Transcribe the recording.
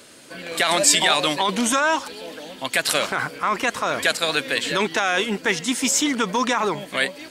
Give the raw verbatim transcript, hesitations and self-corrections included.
quarante-six gardons. En douze heures? En quatre heures. Ah, en quatre heures. quatre heures de pêche. Donc tu as une pêche difficile de beaux gardons. Oui.